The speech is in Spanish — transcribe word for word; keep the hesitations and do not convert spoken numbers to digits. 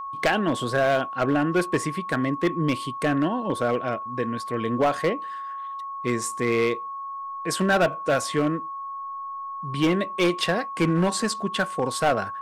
mexicanos, o sea, hablando específicamente mexicano, o sea, de nuestro lenguaje, este, es una adaptación bien hecha que no se escucha forzada.